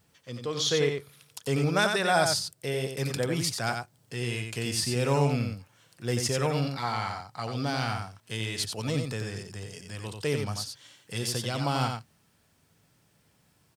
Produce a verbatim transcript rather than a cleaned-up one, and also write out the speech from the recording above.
Entonces, en una de las eh, entrevistas eh, que hicieron, le hicieron a, a una eh, exponente de, de, de los temas, eh, se llama